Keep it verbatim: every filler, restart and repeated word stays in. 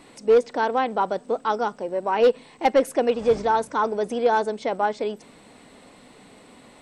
Based कार्रवाइन बाबत भी आगाह कयो वियो आहे। एपेक्स कमेटी जे इजलास खां अॻु वज़ीर आज़म शहबाज शरीफ